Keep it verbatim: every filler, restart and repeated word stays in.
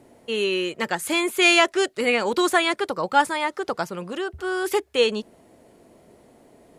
なんか先生役ってお父さん役とかお母さん役とかそのグループ設定に